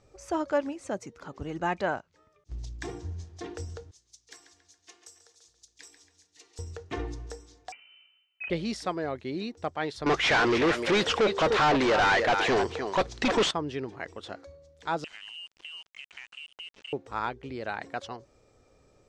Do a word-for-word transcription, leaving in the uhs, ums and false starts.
सहकर्मी सचित खकुरेलबाट। केही समय अघि तपाईं समक्ष हामीले फ्रिजको कथा लिएर आएका थियौं। कतिको सम्झिनु भएको छ? आज भाग लिएर आएका छौं।